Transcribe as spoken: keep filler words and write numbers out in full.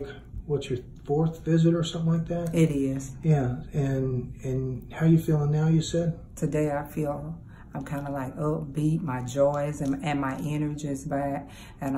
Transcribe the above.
What's your fourth visit or something like that? It is. Yeah, and and how you feeling now, you said? Today I feel I'm kind of like upbeat, my joys and, and my energy is back. And